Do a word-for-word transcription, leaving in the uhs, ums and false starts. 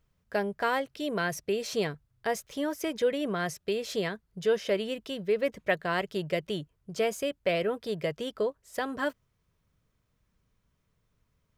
कंकाल की मांसपेशियाँ, अस्थियों से जुड़ी मांसपेशियाँ जो शरीर की विविध प्रकार की गति जैसे पैरों की गति को संभव